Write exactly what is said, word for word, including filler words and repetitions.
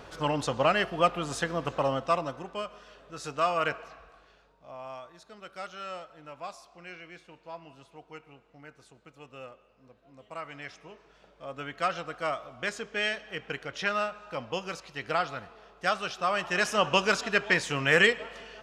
в Народното събрание, когато е засегната парламентарна група, да се дава ред. А, искам да кажа и на Вас, понеже Вие сте от това мнозинство, което в момента се опитва да, да направи нещо, а, да Ви кажа така. БСП е прикачена към българските граждани. Тя защитава интереса на българските пенсионери,